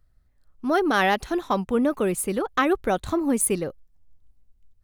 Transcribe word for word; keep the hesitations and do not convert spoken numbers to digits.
মই মাৰাথন সম্পূৰ্ণ কৰিছিলোঁ আৰু প্ৰথম হৈছিলোঁ।